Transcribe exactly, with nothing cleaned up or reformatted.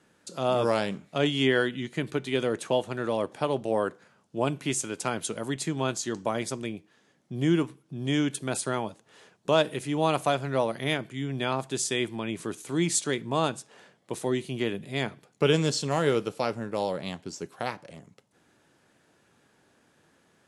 uh, right. a year, you can put together a twelve hundred dollars pedal board one piece at a time. So every two months, you're buying something new to new to mess around with. But if you want a five hundred dollars amp, you now have to save money for three straight months before you can get an amp. But in this scenario, the five hundred dollars amp is the crap amp.